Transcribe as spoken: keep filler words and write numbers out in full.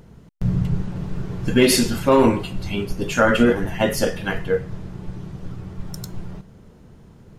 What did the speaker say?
The base of the phone contains the charger and the headset connector.